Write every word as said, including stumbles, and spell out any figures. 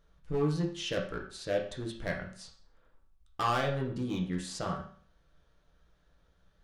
Phosic's shepherd said to his parents, "I am indeed your son."